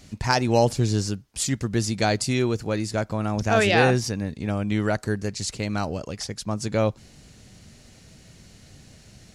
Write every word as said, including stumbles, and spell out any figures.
Patty Walters is a super busy guy too with what he's got going on with As oh, yeah. It Is, and a, you know, a new record that just came out what like six months ago.